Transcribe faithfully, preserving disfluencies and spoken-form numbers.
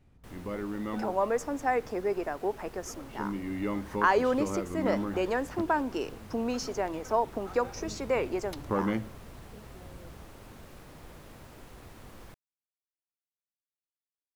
경험을 선사할 계획이라고 밝혔습니다. 아이오닉 식스는 내년 상반기 북미 시장에서 본격 출시될 예정입니다.